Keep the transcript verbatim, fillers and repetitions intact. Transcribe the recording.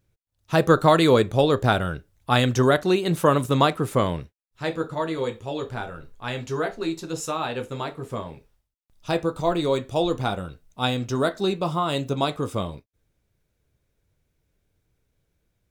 Hypercardioid polar pattern. I am directly in front of the microphone. Hypercardioid polar pattern. I am directly to the side of the microphone. Hypercardioid polar pattern. I am directly behind the microphone.